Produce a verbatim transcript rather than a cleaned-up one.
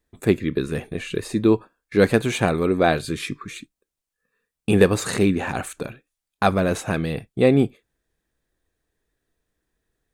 فکری به ذهنش رسید و ژاکت و شلوار ورزشی پوشید. این لباس خیلی حرف داره. اول از همه یعنی